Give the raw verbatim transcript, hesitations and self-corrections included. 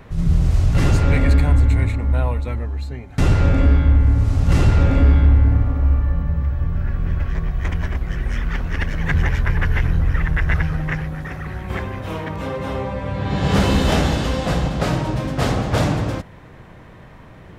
It's the biggest concentration of mallards I've ever seen.